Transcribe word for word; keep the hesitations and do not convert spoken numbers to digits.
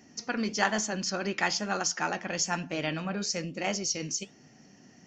per mitjà d'ascensor i caixa de l'escala carrer Sant Pere, números cent tres i cent cinc.